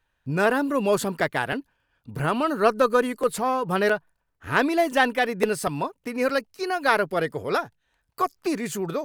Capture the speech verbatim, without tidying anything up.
नराम्रो मौसमका कारण भ्रमण रद्द गरिएको छ भनेर हामीलाई जानकारी दिनसम्म तिनीहरूलाई किन गाह्रो परेको होला? कत्ति रिस उठ्दो!